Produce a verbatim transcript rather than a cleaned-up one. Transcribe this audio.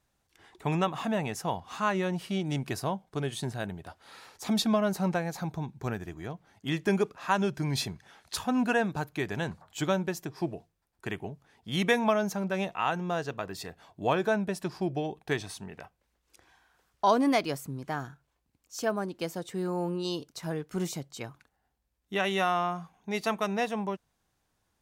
경남 함양에서 하연희 님께서 보내주신 사연입니다. 삼십만 원 상당의 상품 보내드리고요. 일 등급 한우 등심 천 그램 받게 되는 주간베스트 후보, 그리고 이백만 원 상당의 안마자 받으실 월간베스트 후보 되셨습니다. 어느 날이었습니다. 시어머니께서 조용히 절 부르셨죠. 야야, 니 잠깐 내 좀 보...